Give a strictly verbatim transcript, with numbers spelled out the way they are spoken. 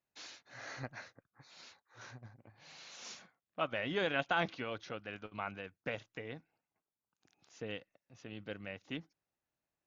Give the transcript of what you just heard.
Vabbè, io in realtà anch'io ho delle domande per te, se, se mi permetti.